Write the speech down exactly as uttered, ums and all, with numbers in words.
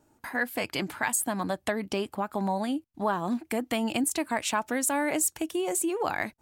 Perfect. Impress them on the third date guacamole? Well, good thing Instacart shoppers are as picky as you are.